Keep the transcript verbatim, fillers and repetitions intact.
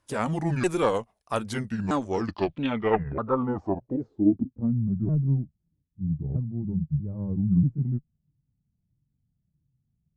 Cameron ಎದುರ Argentina world ಕಪ್ನ್ಯಾಗ ಮೊದಲನೇ ಸರ್ತಿ ಸೋತು ತಣ್ಣಗಾದ್ರು. ಈಗ ಆಗ್ಬೋದಂತ ಯಾರು ಎಣಿಸಿರ್ಲಿಲ್ಲ.